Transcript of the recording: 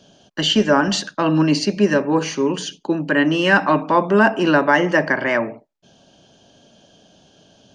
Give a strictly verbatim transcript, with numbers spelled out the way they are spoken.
Així doncs, el municipi de Bóixols comprenia el poble i la vall de Carreu.